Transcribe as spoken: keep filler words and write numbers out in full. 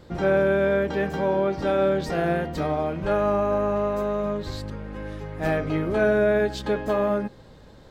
burden for those that are lost, have you urged upon